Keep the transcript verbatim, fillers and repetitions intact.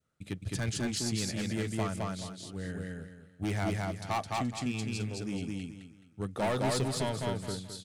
you could potentially see an N B A Finals where we have top two teams in the league, regardless of conference,